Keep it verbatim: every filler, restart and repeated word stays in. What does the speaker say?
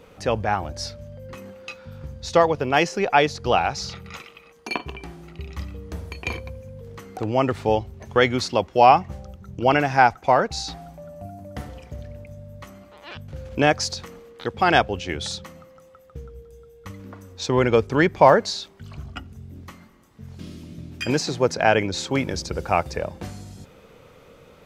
Cocktail balance. Start with a nicely iced glass. The wonderful Grey Goose La Poire, one and a half parts. Next, your pineapple juice. So we're gonna go three parts. And this is what's adding the sweetness to the cocktail.